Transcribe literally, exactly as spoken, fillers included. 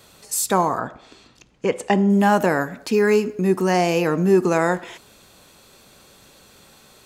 star. It's another Thierry Mugler or Mugler